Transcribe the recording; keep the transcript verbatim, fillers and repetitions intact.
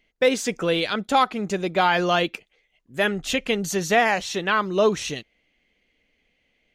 Basically, I'm talking to the guy like, them chickens is ash and I'm lotion.